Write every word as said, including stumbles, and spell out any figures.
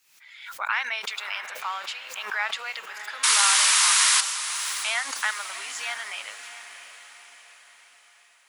where I majored in anthropology and graduated with cum laude honors. And I'm a Louisiana native.